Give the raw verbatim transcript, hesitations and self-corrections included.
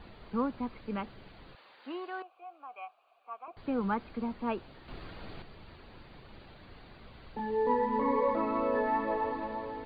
到着します。黄色い線まで下がってお待ちください。